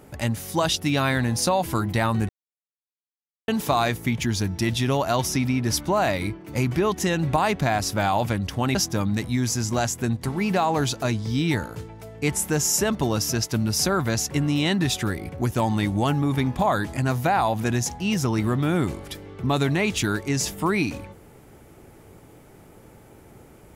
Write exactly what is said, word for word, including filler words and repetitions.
and flushed the iron and sulfur down the Gen five features a digital L C D display, a built-in bypass valve, and twenty system that uses less than three dollars a year. It's the simplest system to service in the industry, with only one moving part and a valve that is easily removed. Mother Nature is free.